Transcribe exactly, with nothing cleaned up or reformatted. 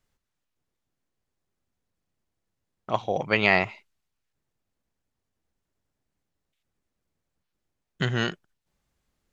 โอ้โหเป็นไงอือฮึ